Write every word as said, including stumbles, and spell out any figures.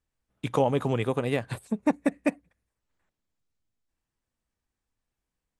¿Y cómo me comunico con ella?